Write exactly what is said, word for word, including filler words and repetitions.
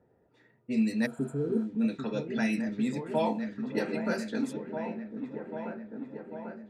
In the next tutorial, I'm going to cover playing a music file. If you have any questions,